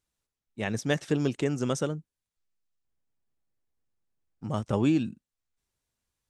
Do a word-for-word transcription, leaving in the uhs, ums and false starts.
يعني سمعت فيلم الكنز مثلا؟ ما طويل.